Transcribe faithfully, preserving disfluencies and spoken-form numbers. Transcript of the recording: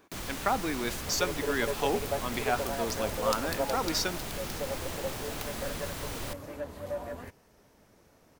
and probably with some degree of hope on behalf of those like Lana, and probably some